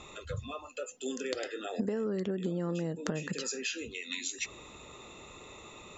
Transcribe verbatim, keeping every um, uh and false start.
Белые люди не умеют прыгать.